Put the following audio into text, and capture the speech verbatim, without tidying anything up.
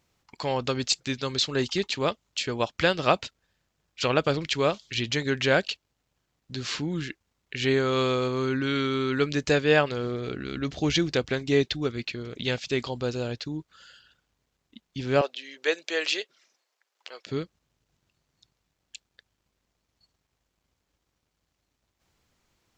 quand dans mes, tic- dans mes sons likés, tu vois, tu vas avoir plein de rap. Genre là, par exemple, tu vois, j'ai Jungle Jack, de fou. j- J'ai euh, le l'homme des tavernes, euh, le, le projet où t'as plein de gars et tout, avec euh, il y a un feat avec Grand Bazar et tout. Il va y avoir du Ben P L G, un peu.